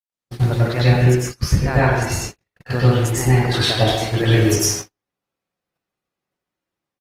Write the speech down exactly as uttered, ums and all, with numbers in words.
возвращаться после радости, которая не знает государственных границ.